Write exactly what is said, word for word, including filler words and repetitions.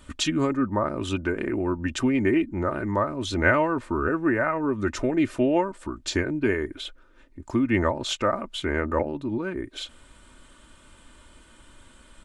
two hundred miles a day, or between eight and nine miles an hour for every hour of the twenty-four for ten days, including all stops and all delays.